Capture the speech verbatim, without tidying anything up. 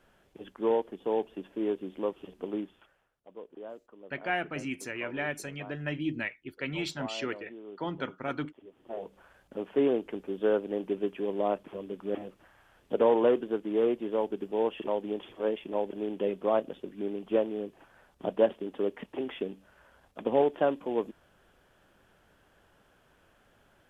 his growth, his hopes, his fears, his loves, his beliefs. Такая позиция является недальновидной и в конечном счете контрпродуктивной. That all labours of the ages, all the devotion, all the inspiration, all the noonday brightness of human genuine are destined to extinction. And the whole temple of